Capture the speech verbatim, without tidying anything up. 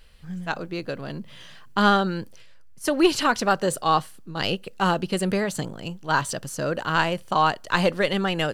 That would be a good one. Um, so we talked about this off mic uh, because embarrassingly, last episode, I thought I had written in my notes,